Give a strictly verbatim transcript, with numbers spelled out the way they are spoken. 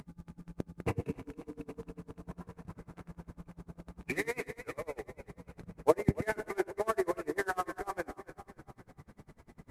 What do you got for this morning when you hear I'm coming?